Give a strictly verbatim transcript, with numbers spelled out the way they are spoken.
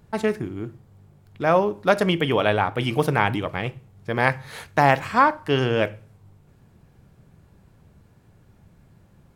น่าเชื่อถือแล้วแล้วจะมีประโยชน์อะไรล่ะไปยิงโฆษณาดีกว่าไหมใช่ไหมแต่ถ้าเกิด